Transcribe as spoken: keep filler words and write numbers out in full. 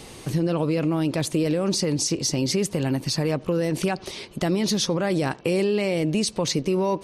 La acción del Gobierno en Castilla y León se, se insiste en la necesaria prudencia y también se subraya el eh, dispositivo